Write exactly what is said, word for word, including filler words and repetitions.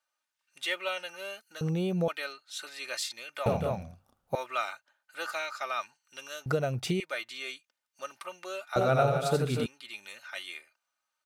जेब्ला नोङो नोंनि मडेल सोरजिगासिनो दं, अब्ला रोखा खालाम नोङो गोनांथि बायदियै मोनफ्रोमबो आगानाव सोरगिदिं गिदिंनो हायो।